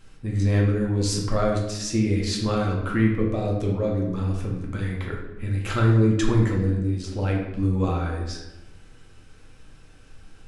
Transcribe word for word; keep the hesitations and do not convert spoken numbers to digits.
The examiner was surprised to see a smile creep about the rugged mouth of the banker, and a kindly twinkle in his light blue eyes.